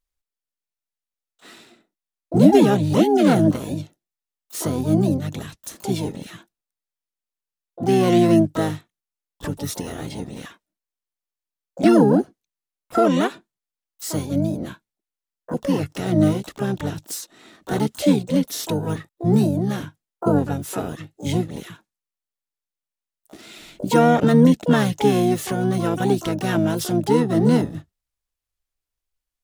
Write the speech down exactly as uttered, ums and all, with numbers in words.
Nu är jag längre än dig, säger Nina glatt till Julia. Det är du ju inte, protesterar Julia. Jo, kolla, säger Nina och pekar nöjt på en plats där det tydligt står Nina ovanför Julia. Ja, men mitt märke är ju från när jag var lika gammal som du är nu.